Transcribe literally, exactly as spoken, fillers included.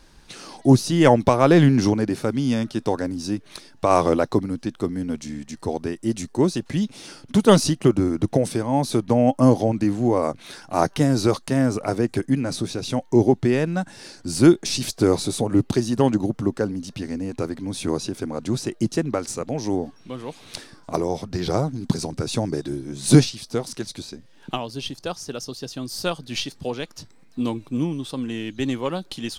Aussi, en parallèle, une journée des familles hein, qui est organisée par la communauté de communes du, du Corday et du Causse. Et puis, tout un cycle de, de conférences, dont un rendez-vous à, à quinze heures quinze avec une association européenne, The Shifter. Ce sont le président du groupe local Midi-Pyrénées est avec nous sur C F M Radio, c'est Étienne Balsa. Bonjour. Bonjour. Alors déjà, une présentation mais de The Shifters, qu'est-ce que c'est ? Alors The Shifters, c'est l'association sœur du Shift Project. Donc nous, nous sommes les bénévoles qui les